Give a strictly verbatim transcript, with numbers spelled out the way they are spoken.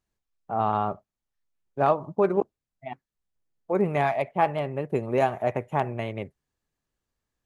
เอ่อแล้วพูดพูดเนี่ยพูดถึงแนวแอคชั่นเนี่ยนึกถึงเรื่อง Attraction ในเน็ต